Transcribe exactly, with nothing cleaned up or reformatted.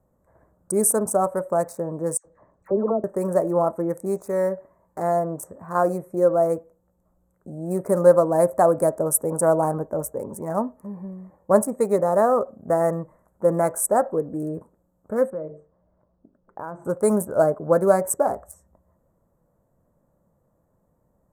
Do some self-reflection. Just think about the things that you want for your future and how you feel like you can live a life that would get those things or align with those things, you know? Mm-hmm. Once you figure that out, then the next step would be perfect. Ask the things like, what do I expect?